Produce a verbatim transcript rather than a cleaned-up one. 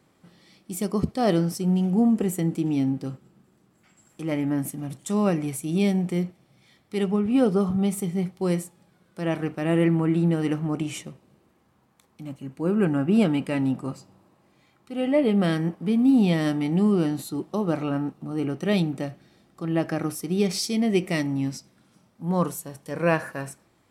y se acostaron sin ningún presentimiento. El alemán se marchó al día siguiente, pero volvió dos meses después para reparar el molino de los Morillo. En aquel pueblo no había mecánicos, pero el alemán venía a menudo en su Overland modelo treinta, con la carrocería llena de caños, morzas, terrajas